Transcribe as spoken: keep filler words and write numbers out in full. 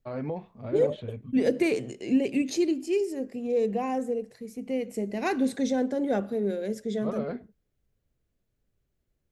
Carrément? Ah ouais, Oui, non, je savais pas. le- t'es- les utilities, qui est gaz, électricité, et cetera, de ce que j'ai entendu après, euh, est-ce que j'ai Ouais, entendu? ouais.